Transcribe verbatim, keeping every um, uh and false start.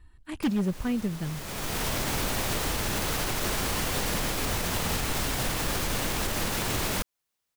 I could use a pint of them.